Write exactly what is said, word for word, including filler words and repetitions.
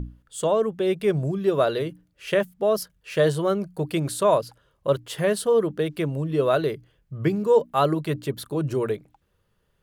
सौ रुपये के मूल्य वाले शेफ़बॉस शेज़वान कुकिंग सॉस और छः सौ रुपये के मूल्य वाले बिंगो आलू के चिप्स को जोड़ें।